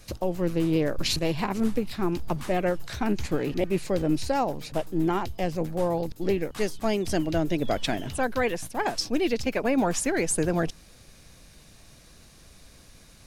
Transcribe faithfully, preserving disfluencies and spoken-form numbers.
over the years. They haven't become a better country, maybe for themselves, but not as a world leader. Just plain simple, don't think about China. It's our greatest threat. We need to take it way more seriously than we're